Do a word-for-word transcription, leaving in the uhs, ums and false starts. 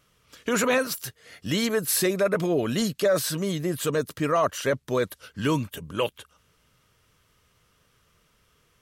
Hur som helst, livet seglade på lika smidigt som ett piratskepp på ett lugnt blått